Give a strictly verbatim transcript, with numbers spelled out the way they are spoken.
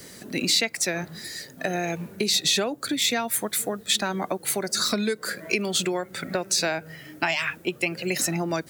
De insecten uh, is zo cruciaal voor het voortbestaan, maar ook voor het geluk in ons dorp. Dat, uh, nou ja, ik denk er ligt een heel mooi